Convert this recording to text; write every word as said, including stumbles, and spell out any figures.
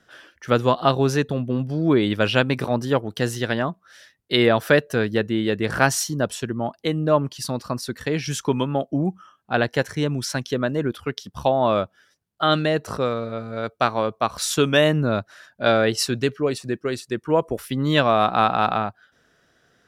tu vas devoir arroser ton bambou et il va jamais grandir ou quasi rien. Et en fait, il y a des, il y a des racines absolument énormes qui sont en train de se créer jusqu'au moment où, à la quatrième ou cinquième année, le truc, il prend euh, un mètre euh, par, par semaine. Euh, il se déploie, il se déploie, il se déploie pour finir à, à, à,